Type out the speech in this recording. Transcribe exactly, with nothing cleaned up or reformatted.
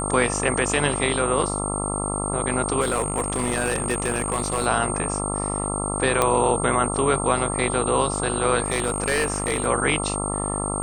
pues empecé en el Halo dos, lo que no tuve la oportunidad de, de tener consola antes, pero me mantuve jugando Halo dos, luego el Halo tres, Halo Reach,